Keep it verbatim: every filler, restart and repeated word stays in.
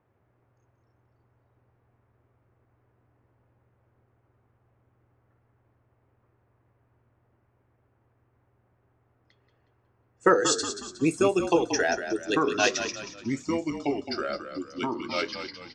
First, we fill the cold trap with liquid nitrogen. We fill the cold trap with liquid nitrogen.